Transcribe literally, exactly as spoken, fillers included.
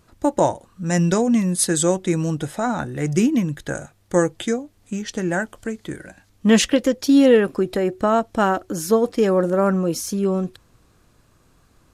Po po, mendonin se Zoti mund të falë, e dinin këtë, por kjo ishte larg prej tyre. Në shkretë të tjerë kujtoi Papa, Zoti e urdhëron Mojsiun